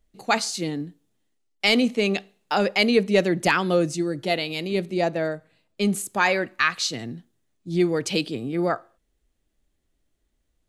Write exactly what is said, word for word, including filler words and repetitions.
question anything of any of the other downloads you were getting, any of the other inspired action you were taking. You were